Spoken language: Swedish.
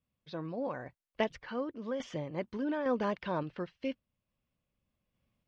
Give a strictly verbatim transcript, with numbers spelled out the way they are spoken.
or more. That's code LISTEN at Blue Nile dot com for fifty